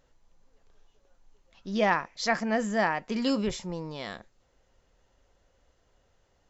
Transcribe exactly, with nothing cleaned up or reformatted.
я шахноза ты любишь меня